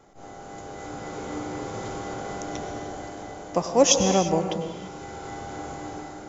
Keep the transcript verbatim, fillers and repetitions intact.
похож на работу